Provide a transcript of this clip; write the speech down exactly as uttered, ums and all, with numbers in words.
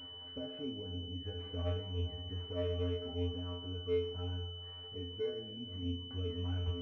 especially when you just starting, you just started to pull down for the first time. It's very easy, like my